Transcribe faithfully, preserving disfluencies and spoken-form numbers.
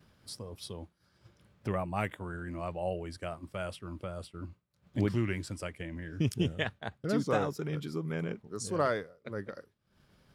stuff. So throughout my career, you know, I've always gotten faster and faster, including Would, since I came here. Yeah, yeah. two thousand inches a minute. That's yeah. what I like. I,